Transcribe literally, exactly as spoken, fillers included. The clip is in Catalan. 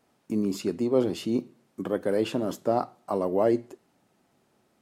Iniciatives així requereixen estar a l'aguait